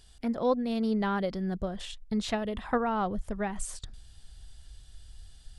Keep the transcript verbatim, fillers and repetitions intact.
And old Nanny nodded in the bush and shouted hurrah with the rest.